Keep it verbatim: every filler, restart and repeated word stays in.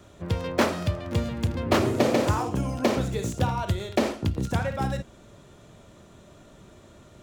How do rumors get started? It started by the